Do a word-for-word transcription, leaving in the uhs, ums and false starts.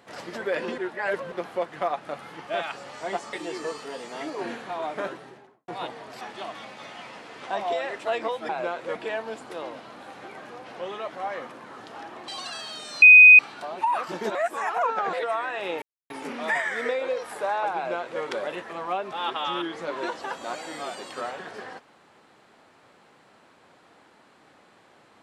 You do that heater, guys, get the fuck off. Yeah. I'm getting this hook ready, man. However. Come on, jump. I can't, oh, like, hold the, the camera still. Hold it up higher. Huh? I'm trying. Uh, you made it sad. I did not know that. Ready for the run? Uh-huh. The Jews have it knocking with the cry.